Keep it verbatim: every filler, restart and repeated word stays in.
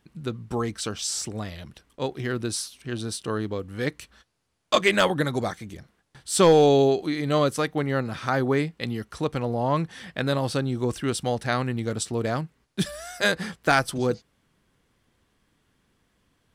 the brakes are slammed. Oh, here this here's this story about Vic. Okay, now we're gonna go back again. So, you know, it's like when you're on the highway and you're clipping along, and then all of a sudden you go through a small town and you got to slow down. That's what